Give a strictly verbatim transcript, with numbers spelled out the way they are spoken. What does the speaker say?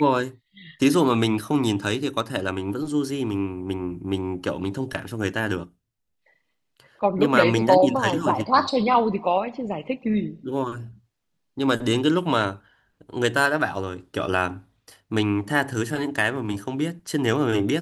rồi. Thí dụ mà mình không nhìn thấy thì có thể là mình vẫn du di, mình mình mình kiểu mình thông cảm cho người ta được. Còn Nhưng lúc mà đấy mình đã có nhìn thấy mà rồi giải thì thoát cho nhau thì có ấy, chứ giải thích cái gì. đúng rồi. Nhưng mà đến cái lúc mà người ta đã bảo rồi, kiểu là mình tha thứ cho những cái mà mình không biết, chứ nếu mà mình biết